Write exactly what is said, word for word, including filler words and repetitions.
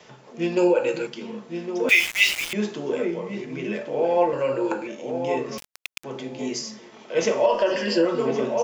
We know what they're talking about. We know what we used to airport. We meet like all around the world, Indians, Portuguese. I say all countries around the world.